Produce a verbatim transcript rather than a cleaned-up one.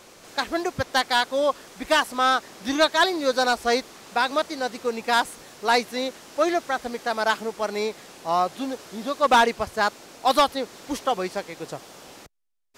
काठमाडौँ उपत्यकाको विकासमा दीर्घकालीन योजनासहित बागमती नदीको निकासलाई चाहिँ पहिलो प्राथमिकतामा राख्नुपर्ने जुन हिजोको बाढी पश्चात अझ चाहिँ पुष्ट भइसकेको छ।